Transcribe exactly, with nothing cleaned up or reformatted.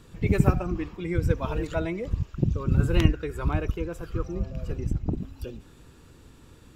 के साथ हम बिल्कुल ही उसे बाहर निकालेंगे, तो नज़रें एंड तक जमाए रखिएगा साथियों अपनी। चलिए सर, चलिए।